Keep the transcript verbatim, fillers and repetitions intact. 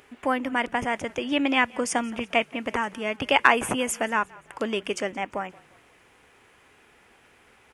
Point हमारे पास आ जाते हैं। ये मैंने आपको समरी टाइप में बता दिया है, ठीक है। आईसीएस वाला आपको लेके चलना है पॉइंट।